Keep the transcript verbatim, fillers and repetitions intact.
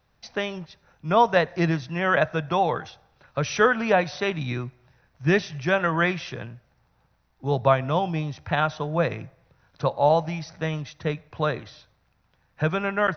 things, know that it is near at the doors. Assuredly I say to you, this generation will by no means pass away till all these things take place. Heaven and earth